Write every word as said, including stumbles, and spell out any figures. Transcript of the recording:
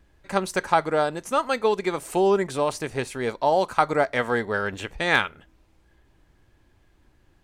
When it comes to Kagura, and it's not my goal to give a full and exhaustive history of all Kagura everywhere in Japan.